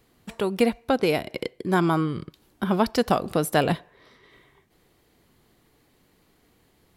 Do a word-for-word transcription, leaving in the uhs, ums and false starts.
att greppa det när man har varit ett tag på ett ställe?